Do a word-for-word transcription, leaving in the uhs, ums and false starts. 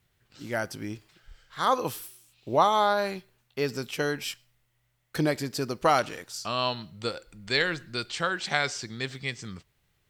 You got to be. How the f- why is the church connected to the projects? Um, the there's the church has significance in the